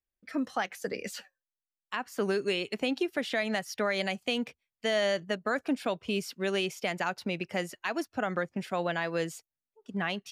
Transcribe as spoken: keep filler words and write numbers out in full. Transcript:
complexities. Absolutely. Thank you for sharing that story. And I think the the birth control piece really stands out to me because I was put on birth control when I was nineteen